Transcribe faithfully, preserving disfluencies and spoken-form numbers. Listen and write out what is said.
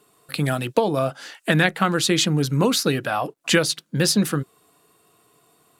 working on Ebola, and that conversation was mostly about just misinformation.